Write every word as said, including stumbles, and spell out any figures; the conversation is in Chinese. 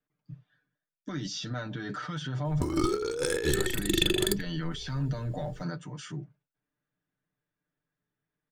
布里奇曼对科学方法设施的一些观点有相当广泛的着述。